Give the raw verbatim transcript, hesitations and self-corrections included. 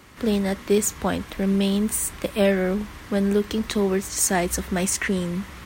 plane at this point remains the error when looking towards the sides of my screen.